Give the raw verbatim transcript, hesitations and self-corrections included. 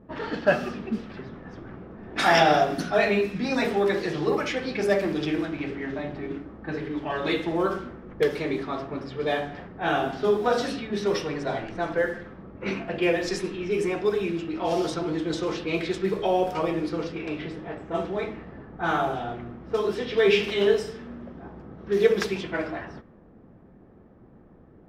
um, I mean, being late for work is a little bit tricky because that can legitimately be a fear thing too. Because if you are late for work, there can be consequences for that. Um, so let's just use social anxiety. Sound fair? Again, it's just an easy example to use. We all know someone who's been socially anxious. We've all probably been socially anxious at some point. Um, so the situation is, you're giving a speech in front of class.